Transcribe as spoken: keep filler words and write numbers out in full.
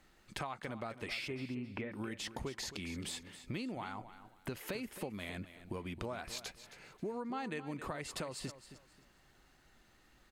talking about the shady get-rich-quick schemes. Meanwhile, the faithful man will be blessed. We're reminded when Christ tells his